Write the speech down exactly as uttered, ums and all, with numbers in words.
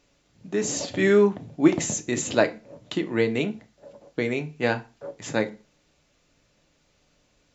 This few weeks is like keep raining raining yeah it's like